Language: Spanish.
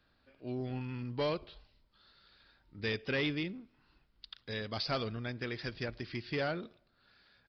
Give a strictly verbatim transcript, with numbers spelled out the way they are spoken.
un bot de trading eh, basado en una inteligencia artificial